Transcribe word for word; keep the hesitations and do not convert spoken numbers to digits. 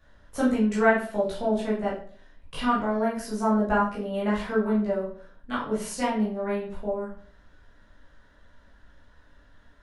Something dreadful told her that Count Marlanx was on the balcony and at her window, notwithstanding the rain pour.